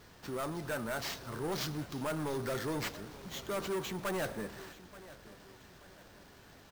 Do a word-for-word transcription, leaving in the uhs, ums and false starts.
Ты вам не до нас. Розовый туман молодоженства. Ситуация, в общем, понятная.